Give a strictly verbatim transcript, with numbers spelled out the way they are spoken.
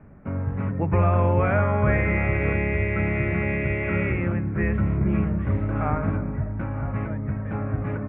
will blow away with this new sun.